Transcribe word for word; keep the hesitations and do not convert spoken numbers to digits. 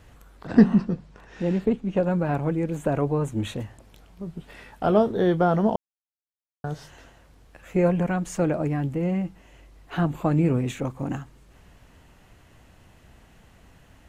یعنی فکر میکردم به هر حال یه روز درا باز میشه. الان برنامه هست؟ خیال دارم سال آینده همخوانی رو اجرا کنم.